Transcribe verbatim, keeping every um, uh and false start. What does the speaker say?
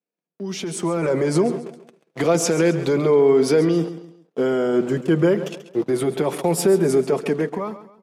ou chez soi à la maison, grâce à l'aide de nos amis euh, du Québec, donc des auteurs français, des auteurs québécois.